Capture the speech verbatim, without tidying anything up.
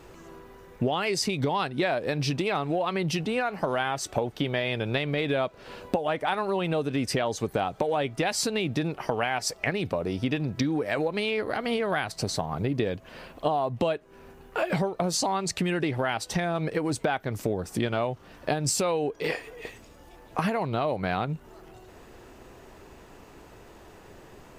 Why is he gone? Yeah, and Jidion, well, I mean, Jidion harassed Pokimane, and they made it up, but, like, I don't really know the details with that. But, like, Destiny didn't harass anybody. He didn't do, well, I mean, I mean, he harassed Hassan. He did. Uh, but Hassan's community harassed him. It was back and forth, you know? And so, it, I don't know, man.